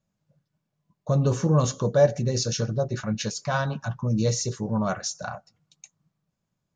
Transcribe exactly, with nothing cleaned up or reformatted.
Quando furono scoperti dai sacerdoti francescani, alcuni di essi furono arrestati.